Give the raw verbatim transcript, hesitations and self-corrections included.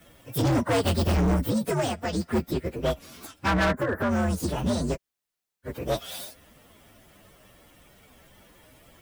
次の声かけからもうツイートもやっぱり行くっていうことで、あの、この日がね、ということで、